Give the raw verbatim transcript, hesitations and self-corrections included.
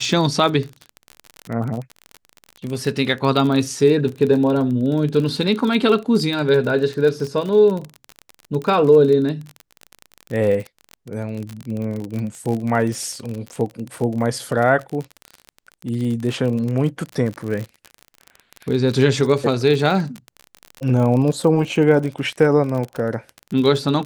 chão, sabe? Aham. Que você tem que acordar mais cedo, porque demora muito. Eu não sei nem como é que ela cozinha, na verdade. Acho que deve ser só no, no calor ali, né? É, é um, um, um fogo mais um fogo, um fogo mais fraco e deixa muito tempo, velho. Pois é, tu já chegou a fazer já? Não, não sou muito chegado em costela não, cara. Não gosta não?